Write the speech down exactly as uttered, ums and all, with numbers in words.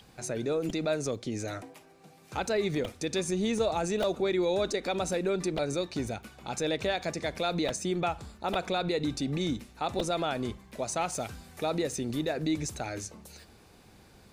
Saidon Tibanzokiza. Hata hivyo, tetesi hizo hazina ukweli wowote kama Saidon Tibanzokiza ataelekea katika klabu ya Simba ama klabu ya D T B hapo zamani. Kwa sasa klabu ya Singida Big Stars.